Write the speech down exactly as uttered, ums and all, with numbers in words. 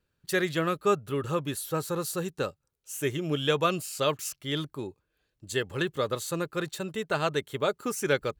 କର୍ମଚାରୀଜଣକ ଦୃଢ଼ ବିଶ୍ୱାସର ସହିତ ସେହି ମୂଲ୍ୟବାନ ସଫ୍ଟ ସ୍କିଲ୍‌କୁ ଯେଭଳି ପ୍ରଦର୍ଶନ କରିଛନ୍ତି ତାହା ଦେଖିବା ଖୁସିର କଥା।